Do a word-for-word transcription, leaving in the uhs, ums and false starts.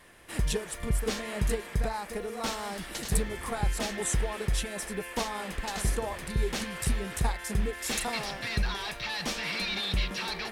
Judge puts the mandate back of the line. Democrats almost squander a chance to define past start D A D T and tax and mixed time.